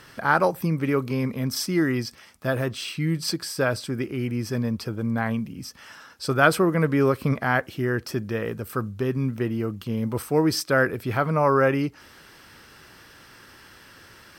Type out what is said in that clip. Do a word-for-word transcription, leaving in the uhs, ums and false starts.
adult-themed video game and series that had huge success through the eighties and into the nineties. So that's what we're going to be looking at here today, the Forbidden Video Game. Before we start, if you haven't already,